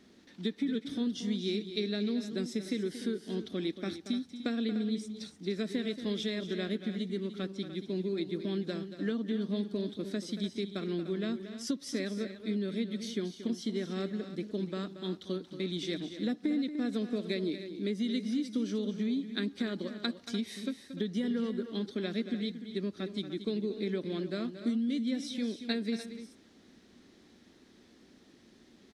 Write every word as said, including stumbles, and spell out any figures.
Depuis le trente juillet et l'annonce d'un cessez-le-feu entre les partis par les ministres des Affaires étrangères de la République démocratique du Congo et du Rwanda lors d'une rencontre facilitée par l'Angola, s'observe une réduction considérable des combats entre belligérants. La paix n'est pas encore gagnée, mais il existe aujourd'hui un cadre actif de dialogue entre la République démocratique du Congo et le Rwanda, une médiation investie